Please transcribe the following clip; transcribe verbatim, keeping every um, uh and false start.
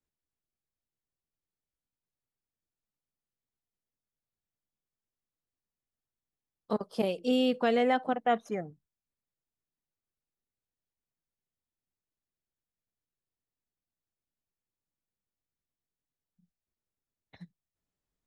Ok, ¿y cuál es la cuarta opción?